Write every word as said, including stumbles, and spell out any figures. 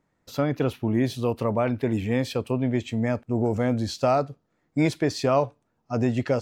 entre as polícias, ao trabalho de inteligência, a todo o investimento do governo do Estado, em especial a dedicação